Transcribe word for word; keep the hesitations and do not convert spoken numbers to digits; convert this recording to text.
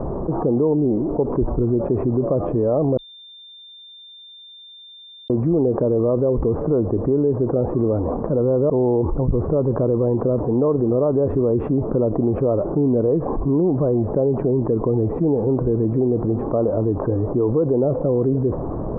În două mii optsprezece și după aceea, regiune care va avea autostrăzi de pildă este Transilvania, care va avea o autostradă care va intra pe nord din Oradea și va ieși pe la Timișoara. În rest, nu va exista nicio interconexiune între regiunile principale ale țării. Eu văd în asta un risc de